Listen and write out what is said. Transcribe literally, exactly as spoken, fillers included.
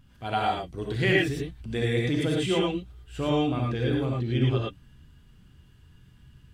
para protegerse de esta infección son mantener un antivirus adaptado.